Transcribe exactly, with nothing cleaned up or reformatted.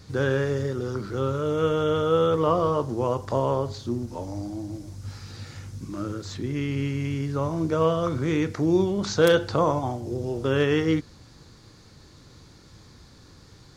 d'elle, je la vois pas souvent. Me suis engagé pour sept ans au Ré.